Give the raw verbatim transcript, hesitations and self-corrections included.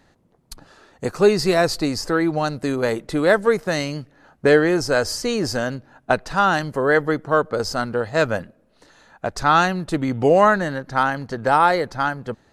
Ecclesiastes three, one through eight. To everything there is a season, a time for every purpose under heaven. A time to be born and a time to die, a time to